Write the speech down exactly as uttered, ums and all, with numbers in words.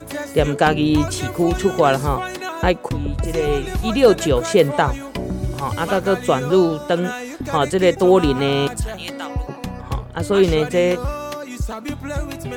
踮家己市区出发了吼，爱开这个一六九线道，吼啊，到个转入登吼这个多林的产业道路，吼啊，所以呢这。